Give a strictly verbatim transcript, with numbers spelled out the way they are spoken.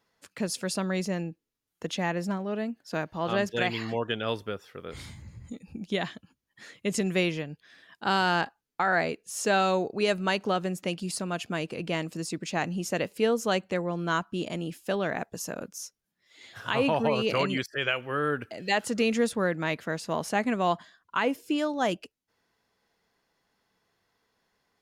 because for some reason the chat is not loading, so I apologize. I'm blaming but I... Morgan Elsbeth for this. Yeah, it's invasion. Uh, all right, so we have Mike Lovins. Thank you so much, Mike, again for the super chat. And he said it feels like there will not be any filler episodes. I agree. Oh, don't you say that word. That's a dangerous word, Mike, first of all. Second of all, I feel like